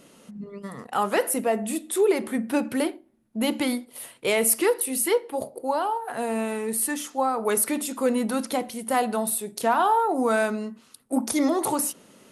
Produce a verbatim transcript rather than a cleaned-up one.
Hum, En fait, c'est pas du tout les plus peuplés des pays. Et est-ce que tu sais pourquoi euh, ce choix? Ou est-ce que tu connais d'autres capitales dans ce cas? Ou, euh, ou qui montrent aussi